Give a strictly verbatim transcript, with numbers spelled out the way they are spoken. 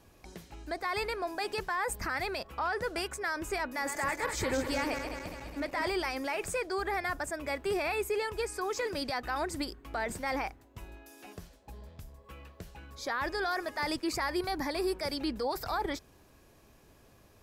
मिताली ने मुंबई के पास थाने में ऑल द बेक्स नाम से अपना स्टार्टअप शुरू किया है। मिताली लाइमलाइट से दूर रहना पसंद करती है, इसीलिए उनके सोशल मीडिया अकाउंट्स भी पर्सनल है। शार्दुल और मिताली की शादी में भले ही करीबी दोस्त और